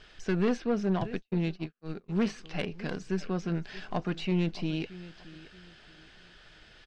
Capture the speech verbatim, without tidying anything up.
So this was an opportunity for risk takers. This was an opportunity